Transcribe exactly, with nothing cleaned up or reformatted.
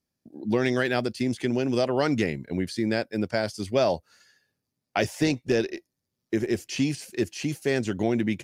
learning right now that teams can win without a run game, and we've seen that in the past as well. I think that if if Chiefs if Chief fans are going to be